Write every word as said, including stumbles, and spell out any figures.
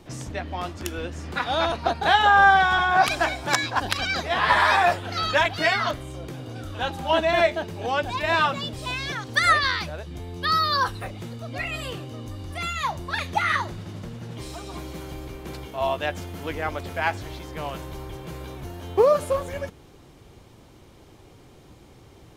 Step onto this. Yeah! That counts! That's one egg. One's down. Five, four, three, two, one, go! Oh, that's, look at how much faster she's going. Oh, someone's gonna